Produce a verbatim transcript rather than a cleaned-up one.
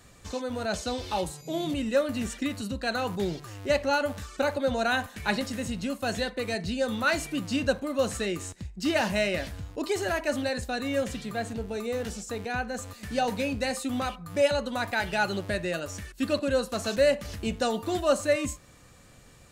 Comemoração aos um milhão de inscritos do canal Boom. E é claro, para comemorar, a gente decidiu fazer a pegadinha mais pedida por vocês: diarreia. O que será que as mulheres fariam se estivessem no banheiro sossegadas e alguém desse uma bela de uma cagada no pé delas? Ficou curioso para saber? Então com vocês...